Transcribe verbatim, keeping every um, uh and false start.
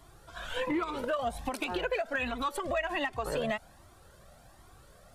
Los dos, porque quiero que los prueben. Los dos son buenos en la cocina.